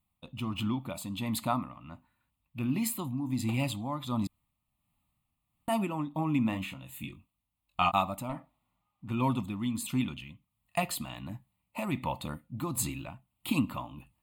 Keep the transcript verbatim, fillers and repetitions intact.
George Lucas and James Cameron, the list of movies he has worked on is... I will only mention a few. Avatar, The Lord of the Rings trilogy, X-Men, Harry Potter, Godzilla, King Kong,